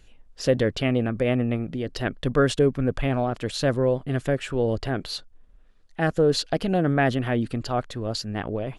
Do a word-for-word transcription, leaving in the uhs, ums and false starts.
said D'Artagnan, abandoning the attempt to burst open the panel after several ineffectual attempts. "Athos, I cannot imagine how you can talk to us in that way."